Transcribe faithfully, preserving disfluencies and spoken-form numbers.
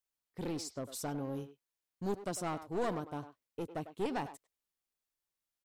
Kristoff sanoi, mutta saat huomata, että kevät